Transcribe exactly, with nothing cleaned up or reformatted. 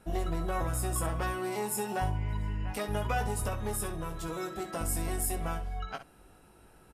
Let me know what's inside my reason. Can nobody stop me, say no Jupiter, see, see, man.